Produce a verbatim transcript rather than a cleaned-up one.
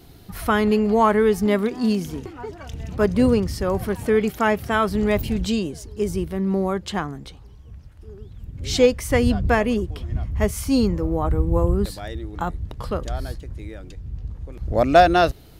Finding water is never easy, but doing so for thirty-five thousand refugees is even more challenging. Sheikh Saib Barik has seen the water woes up close.